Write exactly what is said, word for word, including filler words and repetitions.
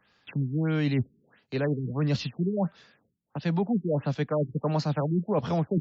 Son jeu, il est et là, il va revenir titulaire. Ça fait beaucoup, tu vois, ça fait quand ça commence à faire beaucoup. Après, on sait